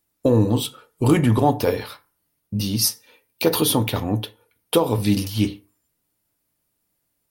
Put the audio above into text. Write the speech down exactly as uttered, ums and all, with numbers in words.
onze rue du Grand Air, dix, quatre cent quarante, Torvilliers